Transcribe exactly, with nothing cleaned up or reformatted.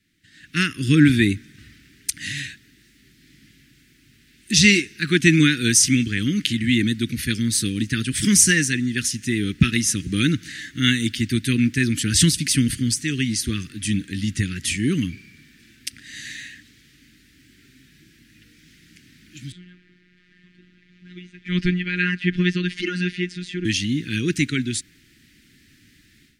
à relever. J'ai à côté de moi euh, Simon Bréant, qui lui est maître de conférence en littérature française à l'université euh, Paris-Sorbonne, hein, et qui est auteur d'une thèse donc, sur la science-fiction en France, théorie et histoire d'une littérature. Je me souviens... Oui, salut Anthony Valin, tu es professeur de philosophie et de sociologie à la Haute École de